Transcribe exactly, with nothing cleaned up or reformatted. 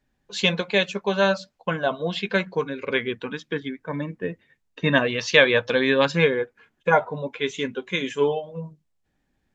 Siento que ha hecho cosas con la música y con el reggaetón específicamente que nadie se había atrevido a hacer. O sea, como que siento que hizo